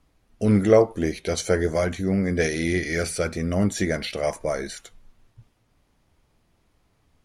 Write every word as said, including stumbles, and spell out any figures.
Unglaublich, dass Vergewaltigung in der Ehe erst seit den Neunzigern strafbar ist.